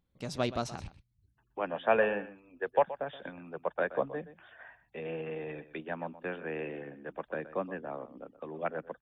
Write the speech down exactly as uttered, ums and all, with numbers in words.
que os vai pasar? Bueno, salen de Portas, en de Porta de Conde, eh, pilla montes de, de Porta de Conde, do, do lugar de Porta